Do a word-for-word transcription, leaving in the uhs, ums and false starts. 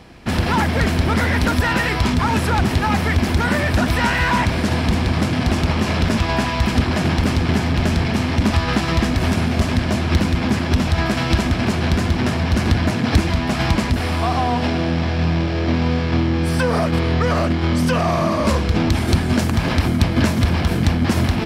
Stop! Run! Stop!